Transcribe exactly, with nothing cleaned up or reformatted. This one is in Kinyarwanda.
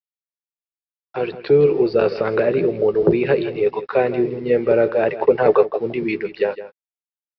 Arthur uzasanga ari umuntu wiha intego kandi w'umunyembaraga ariko ntabwo akunda ibintu bya